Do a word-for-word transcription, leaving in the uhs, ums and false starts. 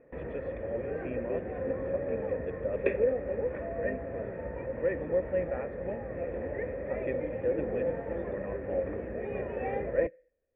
Just call the team up and fucking get the dub. Right? Right, when we're playing basketball, fucking doesn't win.